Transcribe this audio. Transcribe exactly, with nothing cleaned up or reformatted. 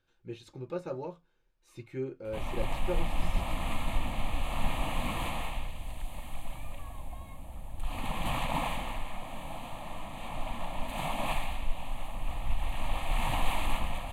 Mais ce qu'on ne peut pas savoir, c'est que euh, c'est la différence physique.